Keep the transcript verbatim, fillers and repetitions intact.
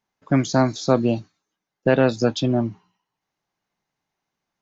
"Rzekłem sam w sobie: teraz zaczynam."